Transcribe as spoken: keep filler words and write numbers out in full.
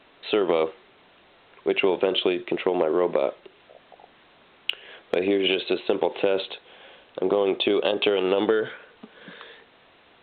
servo, which will eventually control my robot. But here's just a simple test. I'm going to enter a number